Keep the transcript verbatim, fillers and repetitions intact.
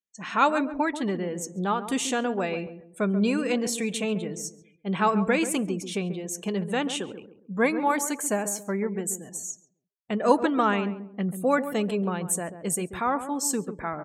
how important it is not to shun away from new industry changes, and how embracing these changes can eventually bring more success for your business. An open mind and forward-thinking mindset is a powerful superpower